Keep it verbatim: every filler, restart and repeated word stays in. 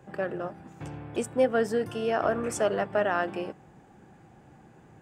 कर लो। इसने वज़ू किया और मुसल्ला पर आ गए।